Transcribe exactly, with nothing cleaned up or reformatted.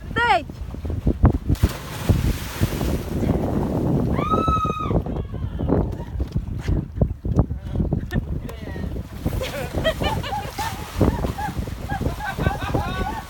Летить!